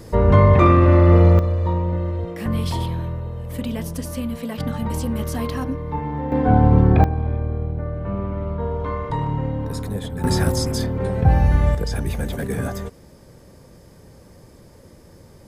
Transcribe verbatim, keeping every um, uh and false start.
Kann ich für die letzte Szene vielleicht noch ein bisschen mehr Zeit haben? Das Knirschen deines Herzens, das habe ich manchmal gehört.